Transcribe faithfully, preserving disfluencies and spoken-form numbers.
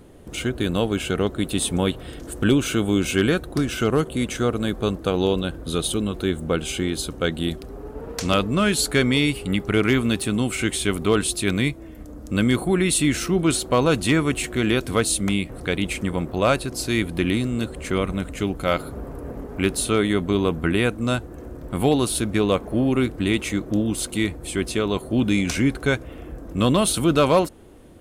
шитый новой широкой тесьмой, в плюшевую жилетку и широкие черные панталоны, засунутые в большие сапоги. На одной из скамей, непрерывно тянувшихся вдоль стены, на меху лисьей шубы спала девочка лет восьми в коричневом платьице и в длинных черных чулках. Лицо ее было бледно, волосы белокуры, плечи узкие, все тело худо и жидко, но нос выдавал